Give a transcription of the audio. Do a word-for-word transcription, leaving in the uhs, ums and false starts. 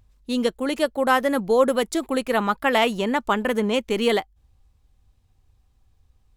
இங்க குளிக்கக் கூடாதுன்னு போர்டு வச்சும் குளிக்கிற மக்கள என்ன பண்றதுன்னே தெரியல.